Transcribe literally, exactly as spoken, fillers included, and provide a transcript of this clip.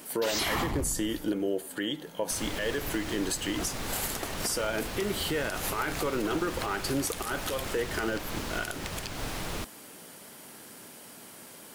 from, as you can see, Limor Fried of Ciada Fruit Industries. So in here, I've got a number of items. I've got their kind of um,